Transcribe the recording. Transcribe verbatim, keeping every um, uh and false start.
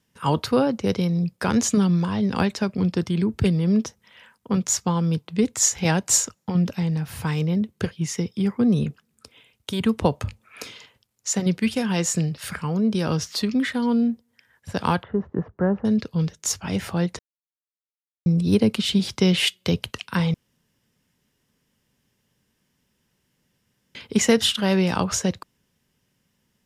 Autor, der den ganz normalen Alltag unter die Lupe nimmt, und zwar mit Witz, Herz und einer feinen Prise Ironie. Guido Popp. Seine Bücher heißen Frauen, die aus Zügen schauen, The Artist is Present und Zwei Folter. In jeder Geschichte steckt ein. Ich selbst schreibe ja auch seit